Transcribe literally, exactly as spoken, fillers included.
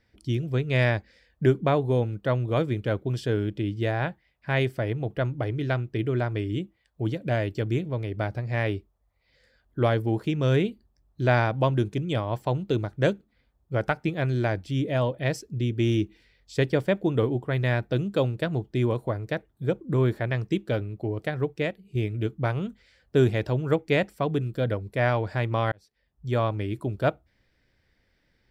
chiến với Nga, được bao gồm trong gói viện trợ quân sự trị giá hai phẩy một trăm bảy mươi lăm tỷ đô la Mỹ, Ngũ giác đài cho biết vào ngày ba tháng hai. Loại vũ khí mới là bom đường kính nhỏ phóng từ mặt đất, gọi tắt tiếng Anh là G L S D B, sẽ cho phép quân đội Ukraine tấn công các mục tiêu ở khoảng cách gấp đôi khả năng tiếp cận của các rocket hiện được bắn từ hệ thống rocket pháo binh cơ động cao HIMARS do Mỹ cung cấp.